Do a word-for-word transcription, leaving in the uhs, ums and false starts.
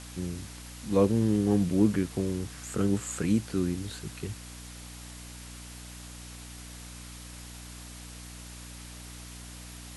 Logo um hambúrguer com frango frito e não sei o que.